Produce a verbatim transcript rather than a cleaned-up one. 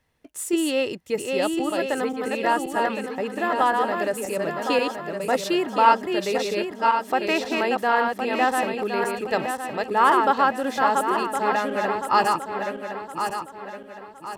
H C ए इत्यस्य पूर्वतनं क्रीडास्थलं हैदराबादनगरस्य मध्ये बशीर् बाग् प्रदेशे फतेह् मैदान् क्रीडासङ्कुले स्थितं लाल् बहादुर् शास्त्री क्रीडाङ्गणम् आसीत्।